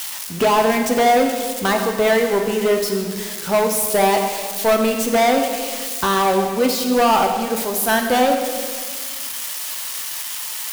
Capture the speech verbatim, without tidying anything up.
gathering today. Michael Berry will be there to host that for me today. I wish you all a beautiful Sunday.